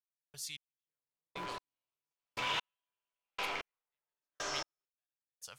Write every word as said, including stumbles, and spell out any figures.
see benefits of